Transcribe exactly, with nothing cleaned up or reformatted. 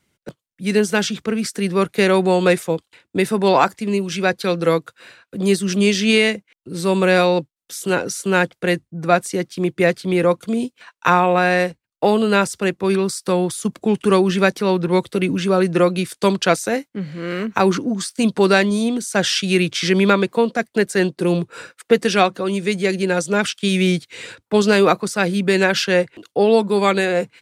Jeden z našich prvých streetworkerov bol Mefo. Mefo bol aktívny užívateľ drog. Dnes už nežije, zomrel sna- snáď pred dvadsiatimi piatimi rokmi, ale on nás prepojil s tou subkultúrou užívateľov drog, ktorí užívali drogy v tom čase mm-hmm. a už ústnym podaním sa šíri. Čiže my máme kontaktné centrum v Petržalke, oni vedia, kde nás navštíviť, poznajú, ako sa hýbe naše ologované